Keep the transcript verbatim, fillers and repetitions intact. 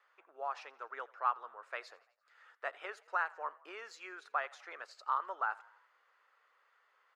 washing the real problem we're facing. That his platform is used by extremists on the left